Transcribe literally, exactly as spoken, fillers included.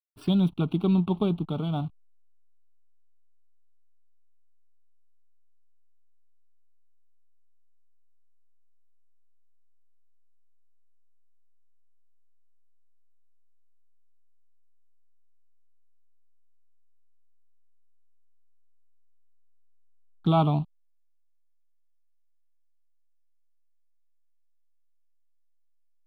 Acciones, platícame un poco de tu carrera. Claro,